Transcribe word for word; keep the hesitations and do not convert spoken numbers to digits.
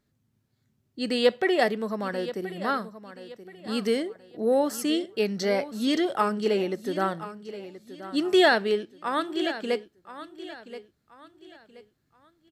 இது எப்படி அறிமுகமானது தெரியுமா? இது ஓசி என்ற இரு ஆங்கில எழுத்துதான். இந்தியாவில் ஆங்கில கிழக்கு